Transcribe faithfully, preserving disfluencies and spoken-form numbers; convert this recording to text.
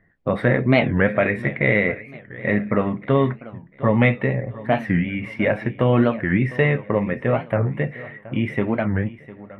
Entonces, me, me parece que el producto promete, o sea, si, si hace todo lo que dice, promete bastante y seguramente